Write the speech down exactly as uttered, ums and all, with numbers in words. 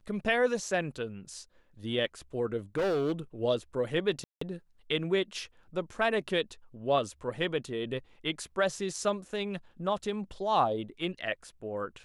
Compare the sentence, "The export of gold was prohibited," in which the predicate "was prohibited" expresses something not implied in export.